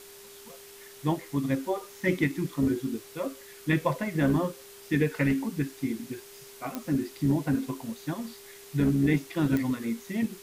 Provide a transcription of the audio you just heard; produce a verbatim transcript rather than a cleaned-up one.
Donc, il ne faudrait pas s'inquiéter outre mesure de ça. L'important, évidemment, c'est d'être à l'écoute de ce qui, de ce qui se passe, hein, de ce qui monte à notre conscience, de l'inscrire dans un journal intime,